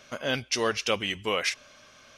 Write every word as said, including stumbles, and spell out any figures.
and George W. Bush.